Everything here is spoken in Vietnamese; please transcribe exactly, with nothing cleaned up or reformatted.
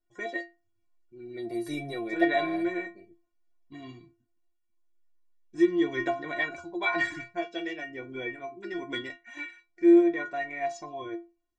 phết đấy. Mình thấy gym nhiều người tập là em mới... ừ. Gym nhiều người tập nhưng mà em lại không có bạn cho nên là nhiều người nhưng mà cũng như một mình ấy, cứ đeo tai nghe xong rồi